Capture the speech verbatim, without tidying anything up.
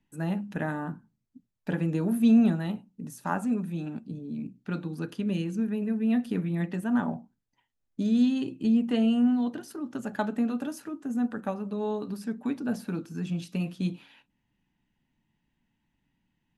né, para para vender o vinho, né? Eles fazem o vinho e produzem aqui mesmo e vendem o vinho aqui, o vinho artesanal. E, e tem outras frutas, acaba tendo outras frutas, né? Por causa do, do circuito das frutas. A gente tem aqui